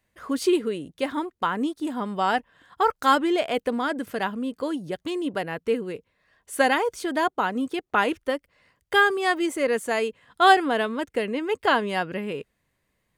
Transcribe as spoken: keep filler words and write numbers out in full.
خوشی ہوئی کہ ہم پانی کی ہموار اور قابل اعتماد فراہمی کو یقینی بناتے ہوئے سرایت شدہ پانی کے پائپ تک کامیابی سے رسائی اور مرمت کرنے میں کامیاب رہے۔